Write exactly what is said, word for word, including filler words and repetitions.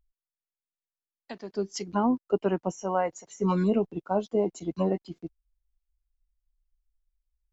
Это тот сигнал, который посылается всему миру при каждой очередной ратификации.